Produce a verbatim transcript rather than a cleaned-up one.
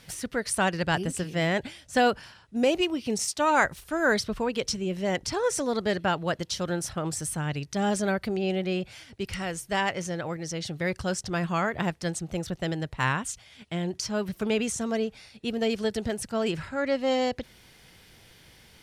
super excited about Thank this you. event. So maybe we can start first, before we get to the event, tell us a little bit about what the Children's Home Society does in our community, because that is an organization very close to my heart. I have done some things with them in the past. And so for maybe somebody, even though you've lived in Pensacola, you've heard of it, but